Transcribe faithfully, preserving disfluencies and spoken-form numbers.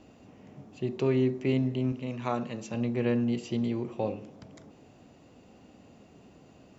Sitoh Yih Pin Lim Peng Han and Sandrasegaran Sidney Woodhull